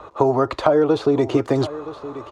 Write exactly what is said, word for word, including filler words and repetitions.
who work tirelessly to keep things